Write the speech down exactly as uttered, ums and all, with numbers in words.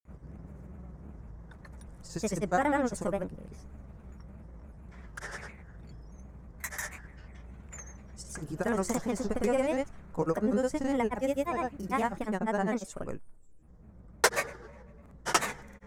Se separano senza bandiere. Si quitaron los ejes superiores, colocándose en la piedra y ya afianzaban el suelo.